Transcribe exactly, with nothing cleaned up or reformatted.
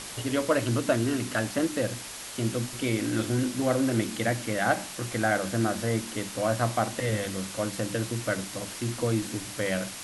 Yo, por ejemplo, también en el call center, siento que no es un lugar donde me quiera quedar, porque la verdad se me hace que toda esa parte de los call centers súper tóxico y súper